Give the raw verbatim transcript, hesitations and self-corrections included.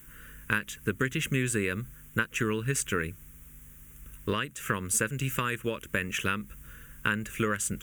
at the British Museum, Natural History. Light from seventy-five watt bench lamp and fluorescent